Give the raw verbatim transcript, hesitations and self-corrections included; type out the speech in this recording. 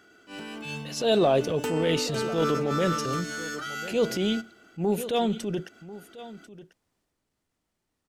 As Allied operations built up momentum, Kilty moved on to the